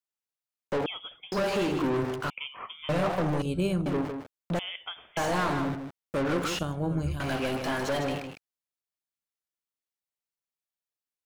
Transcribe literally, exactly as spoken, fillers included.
Ahaiguru omu irembo Salaam orikushangwa omu ihanga rya Tanzania.